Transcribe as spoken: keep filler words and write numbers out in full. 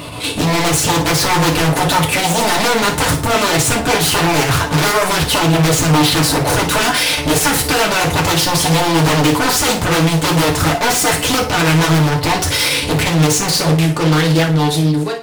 Il me laisse en passant avec un couteau de cuisine un homme interpellé à Saint-Paul-sur-Mer. Réouverture du bassin des chasses au Crotoy. Les sauveteurs de la protection civile nous donnent des conseils pour éviter d'être encerclés par la marée montante. Et puis le médecin sort du commun hier dans une voiture.